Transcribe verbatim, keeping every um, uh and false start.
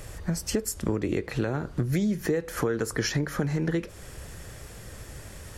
Erst jetzt wurde ihr klar, wie wertvoll das Geschenk von Henrik